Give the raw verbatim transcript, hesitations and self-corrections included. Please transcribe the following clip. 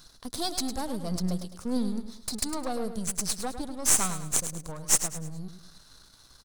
I can't do better than to make it clean, to do away with these disreputable signs, said the boy stubbornly.